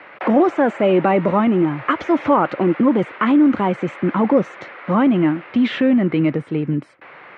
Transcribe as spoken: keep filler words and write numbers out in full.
Großer Sale bei Bräuninger. Ab sofort und nur bis einunddreißigsten August. Bräuninger, die schönen Dinge des Lebens.